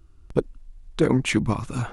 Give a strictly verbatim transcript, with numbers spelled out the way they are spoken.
But don't you bother.